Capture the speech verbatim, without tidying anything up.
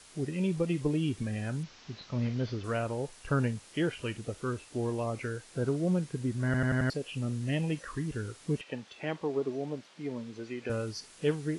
"Would anybody believe, ma'am," exclaimed Missus Rattle, turning fiercely to the first-floor lodger, "that a woman could be married to such an unmanly creetur, which can tamper with a woman's feelings as he does every